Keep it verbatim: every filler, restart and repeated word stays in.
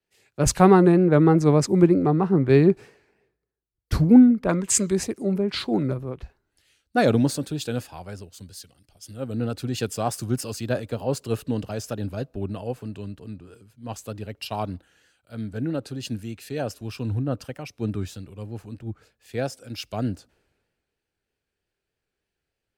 Was kann man denn, wenn man sowas unbedingt mal machen will, tun, damit es ein bisschen umweltschonender wird? Naja, du musst natürlich deine Fahrweise auch so ein bisschen anpassen. Ne? Wenn du natürlich jetzt sagst, du willst aus jeder Ecke rausdriften und reißt da den Waldboden auf und, und, und machst da direkt Schaden. Ähm, wenn du natürlich einen Weg fährst, wo schon hundert Treckerspuren durch sind oder wo und du fährst entspannt,